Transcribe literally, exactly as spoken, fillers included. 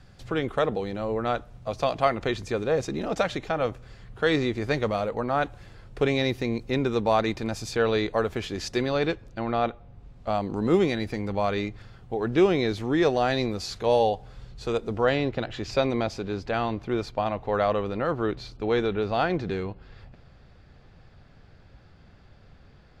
It's pretty incredible. You know, we're not, I was ta talking to patients the other day. I said, you know, it's actually kind of crazy if you think about it. We're not putting anything into the body to necessarily artificially stimulate it, and we're not um, removing anything in the body. What we're doing is realigning the skull so that the brain can actually send the messages down through the spinal cord out over the nerve roots the way they're designed to do.